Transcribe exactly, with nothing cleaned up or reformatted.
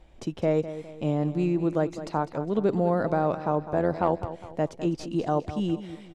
T K, and we would like to talk a little bit more about how BetterHelp, that's H E L P,